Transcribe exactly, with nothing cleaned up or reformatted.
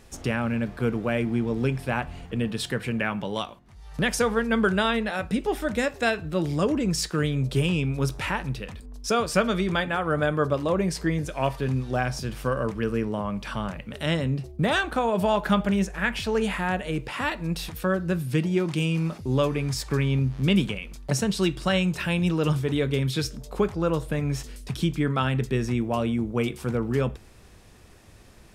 It's down in a good way. We will link that in the description down below. Next, over at number nine, uh, people forget that the loading screen game was patented. So some of you might not remember, but loading screens often lasted for a really long time. And Namco, of all companies, actually had a patent for the video game loading screen minigame. Essentially playing tiny little video games, just quick little things to keep your mind busy while you wait for the real